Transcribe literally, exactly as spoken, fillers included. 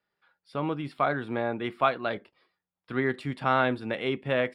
Some of these fighters, man, they fight like three or two times in the Apex.